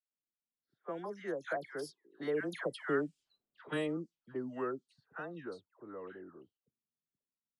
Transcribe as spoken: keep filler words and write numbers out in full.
Some of the attackers later captured claimed they were Sanja's collaborators.